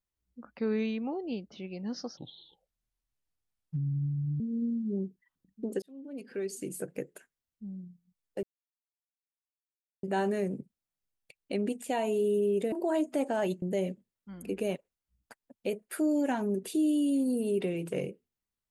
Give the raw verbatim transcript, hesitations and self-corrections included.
그렇게 의문이 들긴 했었어. 음, 음, 진짜 충분히 그럴 수 있었겠다. 음. 나는 엠비티아이를 참고할 때가 있는데, 음. 그게 F랑 T를 이제